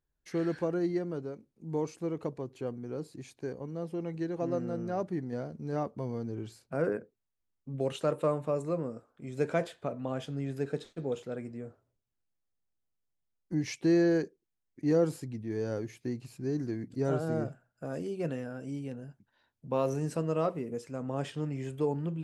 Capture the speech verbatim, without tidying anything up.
Şöyle parayı yemeden borçları kapatacağım biraz. İşte ondan sonra geri kalanları ne Hmm. yapayım ya? Ne yapmamı önerirsin? Abi borçlar falan fazla mı? Yüzde kaç pa- maaşının yüzde kaçı borçlara gidiyor? Üçte yarısı gidiyor ya. Üçte ikisi değil de yarısı gidiyor. Ha, ha iyi gene ya iyi gene. Bazı insanlar abi mesela maaşının yüzde onunu bile